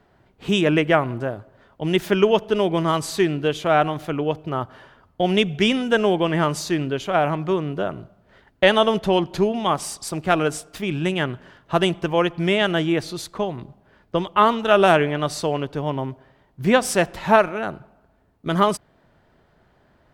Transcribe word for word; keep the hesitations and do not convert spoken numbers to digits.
Helig ande, om ni förlåter någon hans synder så är de förlåtna. Om ni binder någon i hans synder så är han bunden. En av de tolv, Thomas, som kallades tvillingen, hade inte varit med när Jesus kom. De andra lärjungarna sa nu till honom: vi har sett Herren. Men han